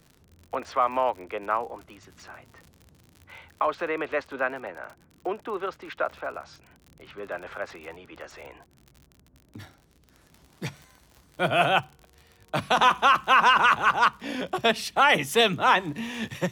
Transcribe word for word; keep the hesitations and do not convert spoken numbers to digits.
Und zwar morgen, genau um diese Zeit. Außerdem entlässt du deine Männer. Und du wirst die Stadt verlassen. Ich will deine Fresse hier nie wiedersehen. Scheiße, Mann.